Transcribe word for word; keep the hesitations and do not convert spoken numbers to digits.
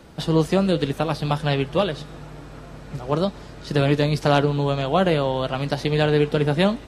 la solución de utilizar las imágenes virtuales, ¿de acuerdo? Si te permiten instalar un VMware o herramientas similares de virtualización,